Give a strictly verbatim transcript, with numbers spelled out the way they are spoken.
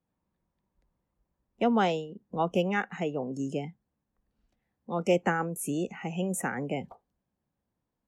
因為我嘅軛係容易嘅，我嘅擔子係輕省嘅。